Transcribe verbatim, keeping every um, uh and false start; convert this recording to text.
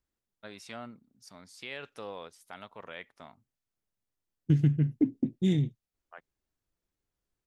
La visión son ciertos, están en lo correcto.